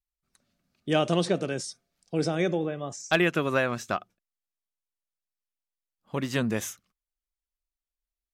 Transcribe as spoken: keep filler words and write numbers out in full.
いや、楽しかったです。堀さん、ありがとうございます。ありがとうございました。堀潤です。